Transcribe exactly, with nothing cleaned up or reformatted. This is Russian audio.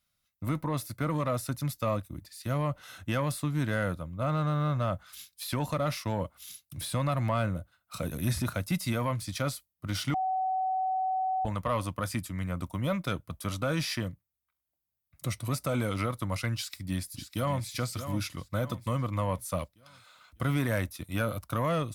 Вы просто первый раз с этим сталкиваетесь. Я, я вас уверяю, там, да-да-да-да-да, все хорошо, все нормально. Если хотите, я вам сейчас пришлю полное право запросить у меня документы, подтверждающие то, что вы стали жертвой мошеннических действий. Я вам сейчас их вышлю на этот номер на WhatsApp. Проверяйте. Я открываю